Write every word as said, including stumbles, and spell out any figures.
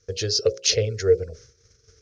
images of chain-driven